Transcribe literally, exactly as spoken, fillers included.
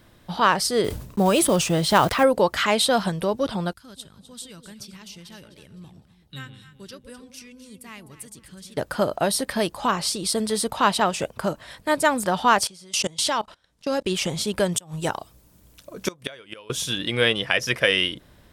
话是某一所学校它如果开设很多不同的课程，或是有跟其他学校有联盟，那我就不用拘泥在我自己科系的课，而是可以跨系甚至是跨校选课。那这样子的话，其实选校就会比选系更重要，就比较有优势，因为你还是可以